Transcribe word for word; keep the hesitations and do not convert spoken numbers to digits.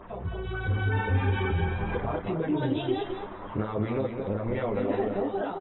நான் வினோத் ரம்யாவோட